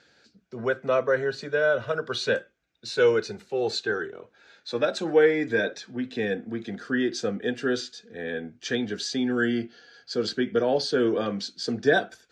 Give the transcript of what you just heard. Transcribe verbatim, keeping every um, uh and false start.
The width knob right here, see that? one hundred percent. So it's in full stereo. So that's a way that we can we can create some interest and change of scenery, so to speak, but also um, some depth.